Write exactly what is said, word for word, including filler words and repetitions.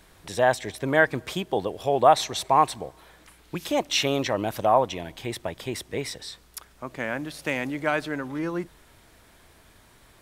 disaster. It's the American people that will hold us responsible. We can't change our methodology on a case-by-case basis. Okay, I understand. You guys are in a really